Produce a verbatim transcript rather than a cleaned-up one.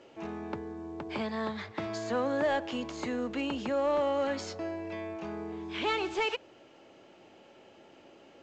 And I'm so lucky to be yours. And you take it